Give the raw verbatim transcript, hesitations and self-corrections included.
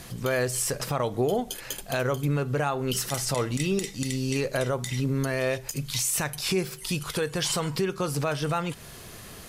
z twarogu, robimy brownie z fasoli i robimy jakieś sakiewki, które też są tylko z warzywami.